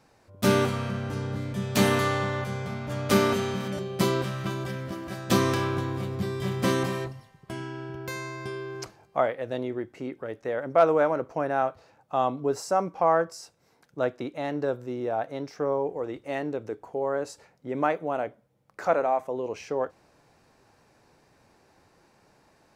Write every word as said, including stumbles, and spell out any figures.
All right, and then you repeat right there. And by the way, I want to point out, um, with some parts, like the end of the uh, intro or the end of the chorus, you might want to cut it off a little short.